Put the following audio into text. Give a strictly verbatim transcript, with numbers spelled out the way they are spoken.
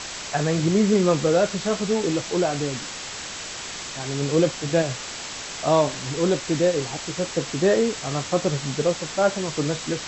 انا انجليزي ما بداتش اخده الا في اولى اعدادي، يعني من اولى ابتدائي. اه من اولى ابتدائي لحد سته ابتدائي، انا في فتره الدراسه بتاعتي ما كناش لسه